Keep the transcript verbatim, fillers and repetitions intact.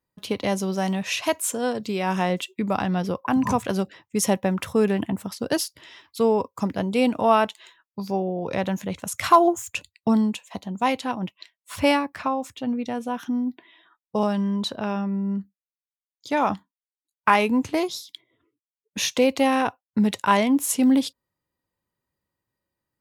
sortiert er so seine Schätze, die er halt überall mal so ankauft, also wie es halt beim Trödeln einfach so ist. So kommt an den Ort, wo er dann vielleicht was kauft und fährt dann weiter und verkauft dann wieder Sachen. Und ähm, ja, eigentlich steht er mit allen ziemlich